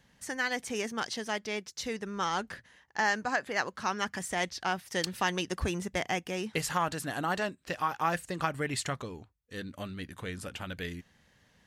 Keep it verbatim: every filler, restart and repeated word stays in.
personality as much as I did to the mug, um, but hopefully that will come. Like I said, I often find Meet the Queens a bit eggy. It's hard, isn't it? And I don't. Th- I, I think I'd really struggle in on Meet the Queens, like trying to be